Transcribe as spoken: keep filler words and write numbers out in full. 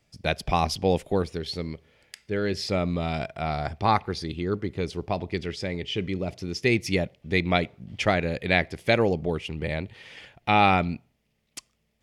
That's possible. Of course, there's some there is some uh, uh, hypocrisy here because Republicans are saying it should be left to the states, yet they might try to enact a federal abortion ban. Um,